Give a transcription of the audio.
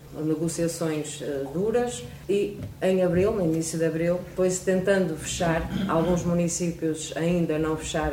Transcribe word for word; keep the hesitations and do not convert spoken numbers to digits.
negociações uh, duras e em abril, no início de abril, foi-se tentando fechar, alguns municípios ainda não fecharam